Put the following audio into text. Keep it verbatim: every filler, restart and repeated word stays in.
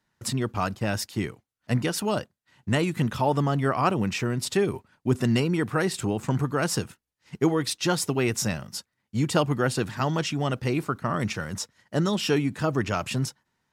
It's in your podcast queue. And guess what? Now you can call them on your auto insurance too with the Name Your Price tool from Progressive. It works just the way it sounds. You tell Progressive how much you want to pay for car insurance, and they'll show you coverage options